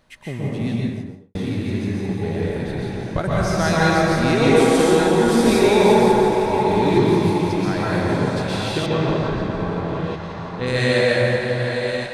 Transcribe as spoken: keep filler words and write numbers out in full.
escondidas e cobertas, para que saibas que eu sou o Senhor, Deus de Israel, te chama. É...